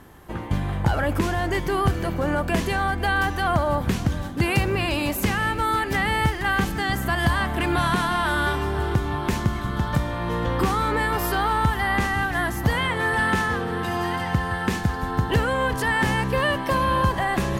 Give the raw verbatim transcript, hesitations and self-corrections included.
Avrai cura di tutto quello che ti ho dato. Dimmi, siamo nella stessa lacrima, come un sole e una stella, luce che cade